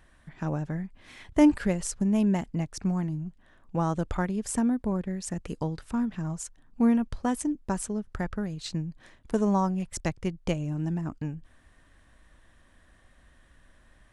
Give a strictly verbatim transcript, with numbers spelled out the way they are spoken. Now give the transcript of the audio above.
however, than Chris when they met next morning, while the party of summer boarders at the old farmhouse were in a pleasant bustle of preparation for the long-expected day on the mountain.